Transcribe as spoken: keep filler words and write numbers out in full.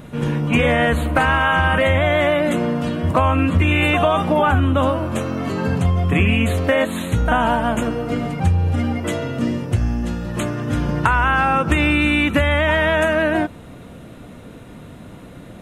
Y estaré contigo cuando triste estás.